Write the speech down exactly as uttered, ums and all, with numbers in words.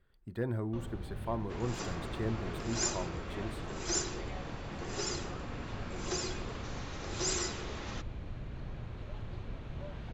I den her uge skal vi se frem mod onsdagens Champions League-kamp mod Chelsea.